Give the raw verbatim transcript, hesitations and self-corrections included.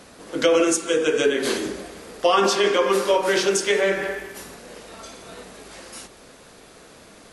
Governance बेहतर देने के लिए। पांच छह गवर्नमेंट कॉर्पोरेशंस के हेड,